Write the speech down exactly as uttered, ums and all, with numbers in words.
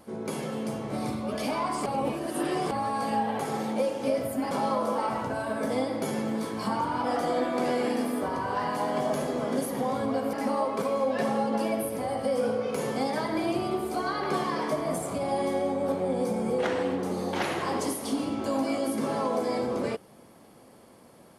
It gets my whole life burning hotter than rain fire. When this wonderful cold, cold world gets heavy and I need to find my escape, I just keep the wheels rolling.